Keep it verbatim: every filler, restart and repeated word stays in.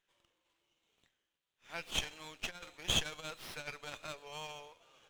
هرچه نوکر بشود سر به هوا،